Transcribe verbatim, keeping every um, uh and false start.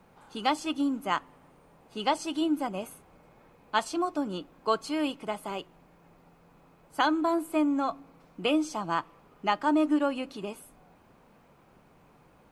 東銀座、東銀座です。足元にご注意ください。さんばん線の電車は中目黒行きです。